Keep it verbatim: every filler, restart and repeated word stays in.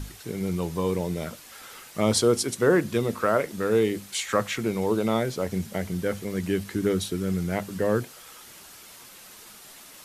and then they'll vote on that. Uh, so it's it's very democratic, very structured and organized. I can I can definitely give kudos to them in that regard.